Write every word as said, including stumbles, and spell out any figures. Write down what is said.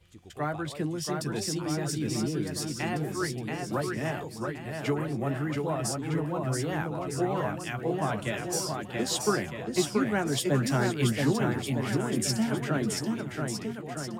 Subscribers can listen to the C B S News ad-free right now. Right now. Join Wondery Plus in your Wondery app or on Apple Podcasts. This spring, if you'd rather spend time enjoying enjoying instead of trying to